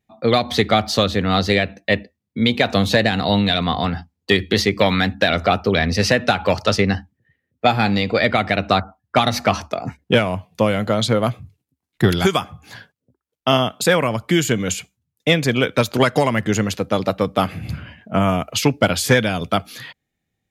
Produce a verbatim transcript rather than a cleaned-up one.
lapsi katsoo sinua siihen, että, että mikä ton sedän ongelma on, tyyppisiä kommentteja, jotka tulee, niin se setäkohta siinä vähän niin kuin eka kertaa karskahtaa. Joo, toi on kanssa hyvä. Kyllä. Hyvä. Uh, seuraava kysymys. Ensin, tästä tulee kolme kysymystä tältä tota, uh, supersedältä.